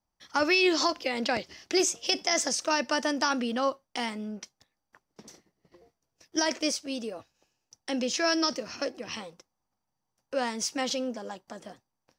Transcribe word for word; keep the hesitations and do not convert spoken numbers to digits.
I really hope you enjoyed. Please hit that subscribe button down below and like this video. And be sure not to hurt your hand when smashing the like button.